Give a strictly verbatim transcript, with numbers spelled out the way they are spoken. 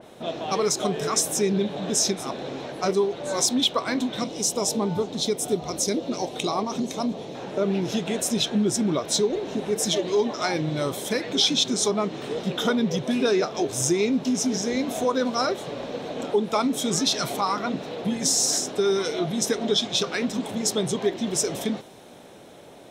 Aber das Kontrastsehen nimmt ein bisschen ab. Also was mich beeindruckt hat, ist, dass man wirklich jetzt dem Patienten auch klar machen kann, ähm, hier geht es nicht um eine Simulation, hier geht es nicht um irgendeine Fake-Geschichte, sondern die können die Bilder ja auch sehen, die sie sehen vor dem Ralf. Und dann für sich erfahren, wie ist, äh, wie ist der unterschiedliche Eindruck, wie ist mein subjektives Empfinden.